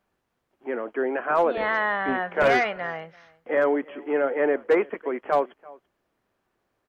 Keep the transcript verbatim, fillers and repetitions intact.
you know, during the holidays. Yeah, because, very nice. And we, you know, and it basically tells